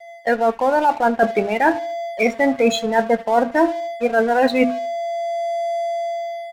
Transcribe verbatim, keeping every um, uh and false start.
El balcó de la planta primera és d'enteixinat de forja i rajoles vidriades.